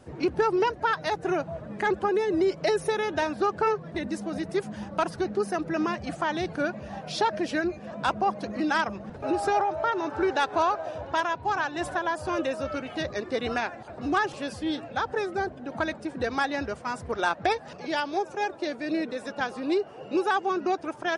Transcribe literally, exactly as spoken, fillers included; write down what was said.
Ils ne peuvent même pas être cantonnés ni insérés dans aucun des dispositifs parce que tout simplement il fallait que chaque jeune apporte une arme. Nous ne serons pas non plus d'accord par rapport à l'installation des autorités intérimaires. Moi je suis la présidente du collectif des Maliens de France pour la paix. Il y a mon frère qui est venu des États-Unis. Nous avons d'autres frères